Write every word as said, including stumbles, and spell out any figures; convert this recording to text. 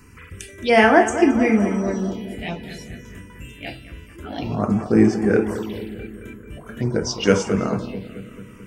Yeah, let's keep doing one. Yeah. Yeah. I like Come on, please get. I think that's just enough.